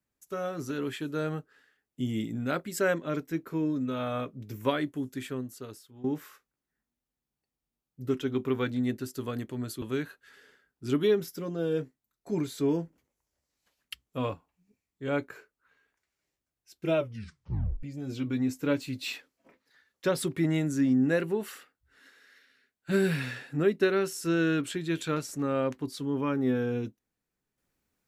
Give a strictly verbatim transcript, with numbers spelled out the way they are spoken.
zero siedem i napisałem artykuł na dwa i pół tysiąca słów, do czego prowadzi nietestowanie pomysłowych. Zrobiłem stronę kursu. O, jak sprawdzić biznes, żeby nie stracić czasu, pieniędzy i nerwów. No i teraz przyjdzie czas na podsumowanie